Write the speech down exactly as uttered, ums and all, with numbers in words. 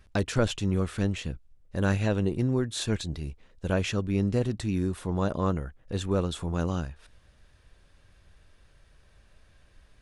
I trust in your friendship, and I have an inward certainty that I shall be indebted to you for my honor as well as for my life.